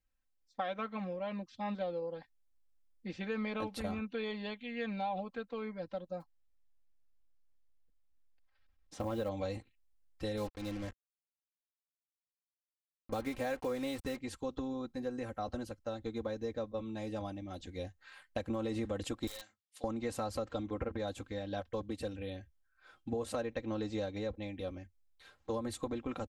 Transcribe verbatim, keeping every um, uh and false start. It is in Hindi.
फायदा कम हो रहा है, नुकसान ज्यादा हो रहा है। इसलिए मेरा अच्छा। ओपिनियन तो यही है कि ये ना होते तो ही बेहतर था। समझ रहा हूँ भाई तेरे ओपिनियन में। बाकी खैर कोई नहीं, देख इसको तू इतनी जल्दी हटा तो नहीं सकता, क्योंकि भाई देख अब हम नए ज़माने में आ चुके हैं। टेक्नोलॉजी बढ़ चुकी है। फ़ोन के साथ साथ कंप्यूटर भी आ चुके हैं, लैपटॉप भी चल रहे हैं। बहुत सारी टेक्नोलॉजी आ गई है अपने इंडिया में। तो हम इसको बिल्कुल